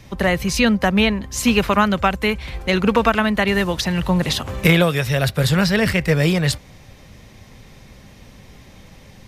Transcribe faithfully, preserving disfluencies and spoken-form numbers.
Otra decisión también sigue formando parte del grupo parlamentario de Vox en el Congreso. El odio hacia las personas L G T B I en España